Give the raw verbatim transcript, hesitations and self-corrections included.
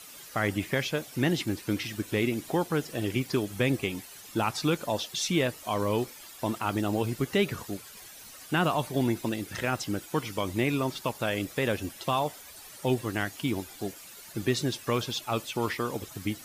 waar je diverse managementfuncties bekleedde in corporate en retail banking, laatstelijk als C F R O van A B N AMRO Hypothekengroep. Na de afronding van de integratie met Fortis Bank Nederland stapte hij in tweeduizend twaalf over naar Kion Groep, een business process outsourcer op het gebied